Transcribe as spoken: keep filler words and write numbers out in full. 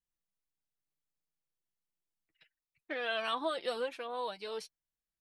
是，然后有的时候我就